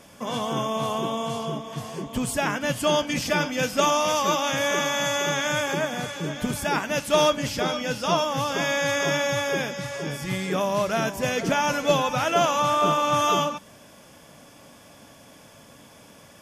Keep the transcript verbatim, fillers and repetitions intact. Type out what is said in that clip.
تو صحنه تو میشم یه زاهد، تو صحنه تو میشم یه زاهد، زیارت کرب و بلا